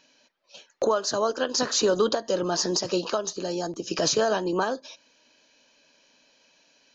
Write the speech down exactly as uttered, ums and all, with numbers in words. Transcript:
Qualsevol transacció duta a terme sense que hi consti la identificació de l'animal és il·legal.